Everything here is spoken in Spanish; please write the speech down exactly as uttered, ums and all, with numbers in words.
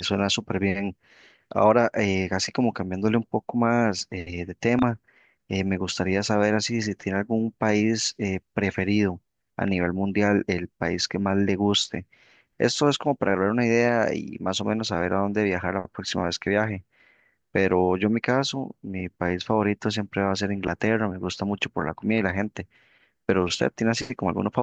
Suena súper bien. Ahora, eh, así como cambiándole un poco más eh, de tema, eh, me gustaría saber así si tiene algún país eh, preferido a nivel mundial, el país que más le guste. Esto es como para dar una idea y más o menos saber a dónde viajar la próxima vez que viaje. Pero yo en mi caso, mi país favorito siempre va a ser Inglaterra. Me gusta mucho por la comida y la gente. Pero usted tiene así como alguno